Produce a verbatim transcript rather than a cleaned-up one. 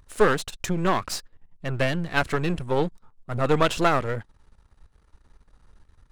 First two knocks, and then, after an interval, another much louder.